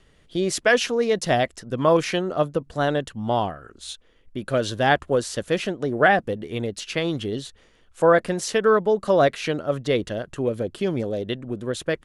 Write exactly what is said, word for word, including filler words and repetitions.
He specially attacked the motion of the planet Mars, because that was sufficiently rapid in its changes for a considerable collection of data to have accumulated with respect